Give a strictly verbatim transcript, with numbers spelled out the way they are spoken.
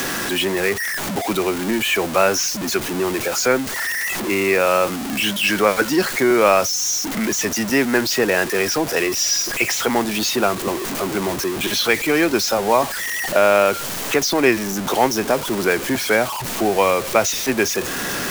de générer beaucoup de revenus sur base des opinions des personnes. Et euh, je, je dois dire que euh, cette idée, même si elle est intéressante, elle est extrêmement difficile à implémenter. Je serais curieux de savoir euh, quelles sont les grandes étapes que vous avez pu faire pour euh, passer de cette